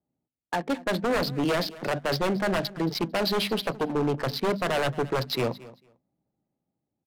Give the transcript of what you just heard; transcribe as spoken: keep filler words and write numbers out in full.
Aquestes dues vies representen els principals eixos de comunicació per a la població.